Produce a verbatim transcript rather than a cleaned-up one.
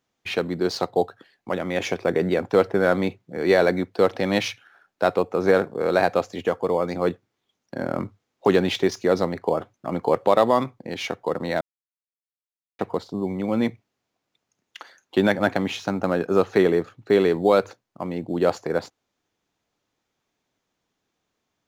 kisebb időszakok, vagy ami esetleg egy ilyen történelmi jellegű történés. Tehát ott azért lehet azt is gyakorolni, hogy uh, hogyan is néz ki az, amikor, amikor para van, és akkor milyen csakhoz tudunk nyúlni. Úgyhogy ne, nekem is szerintem ez a fél év, fél év volt, amíg úgy azt éreztem,